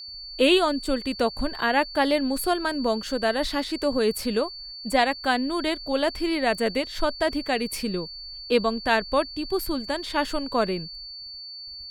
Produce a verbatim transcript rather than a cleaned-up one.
এই অঞ্চলটি তখন আরাক্কালের মুসলমান বংশ দ্বারা শাসিত হয়েছিল, যারা কান্নুরের কোলাথিরি রাজাদের স্বত্বাধিকারী ছিল এবং তারপর টিপু সুলতান শাসন করেন।